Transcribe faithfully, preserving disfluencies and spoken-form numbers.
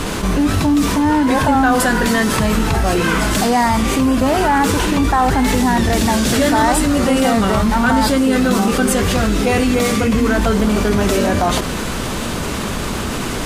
eight point one. fifteen thousand three hundred ninety-five. Ayan, si Medea, fifteen thousand three hundred ninety-five. Yan ako si Medea, ma'am. Ano siya niya, no? Conception. Carrier, Bandura, Talbinator, Medea, top.